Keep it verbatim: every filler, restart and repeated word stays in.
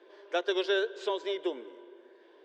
dlatego że są z niej dumni.